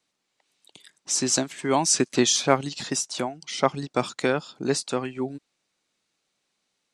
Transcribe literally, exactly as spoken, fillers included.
Ses influences étaient Charlie Christian, Charlie Parker, Lester Young.